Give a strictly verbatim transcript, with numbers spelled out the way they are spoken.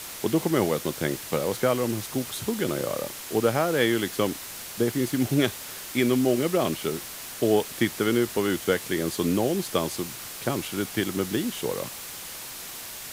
Och då kommer jag ihåg att man tänkte på det. Vad ska alla de här skogshuggarna göra? Och det här är ju liksom, det finns ju många, inom många branscher. Och tittar vi nu på utvecklingen så någonstans så kanske det till och med blir så då.